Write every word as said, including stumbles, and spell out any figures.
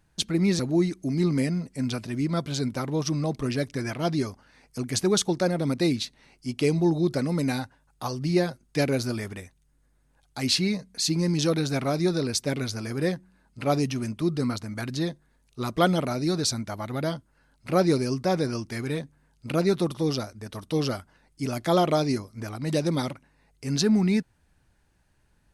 Els premis avui, humilment, ens atrevim a presentar-vos un nou projecte de ràdio, el que esteu escoltant ara mateix i que hem volgut anomenar Al dia Terres de l'Ebre. Així, cinc emissores de ràdio de les Terres de l'Ebre, Ràdio Joventut de Masdenverge, La Plana Ràdio de Santa Bàrbara, Ràdio Delta de Deltebre, Ràdio Tortosa de Tortosa i la Cala Ràdio de l'Ametlla de Mar, ens hem unit